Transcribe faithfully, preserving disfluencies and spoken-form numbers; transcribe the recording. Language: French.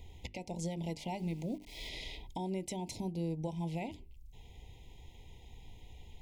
quatorzième red flag, mais bon. On était en train de boire un verre.